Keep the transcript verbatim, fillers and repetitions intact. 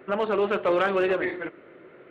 Damos saludos hasta Durango, dígame.